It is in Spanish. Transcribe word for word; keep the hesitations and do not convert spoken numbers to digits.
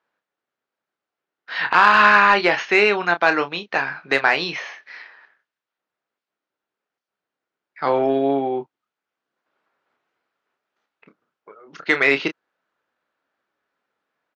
Ah, ya sé, una palomita de maíz. Oh, que me dijiste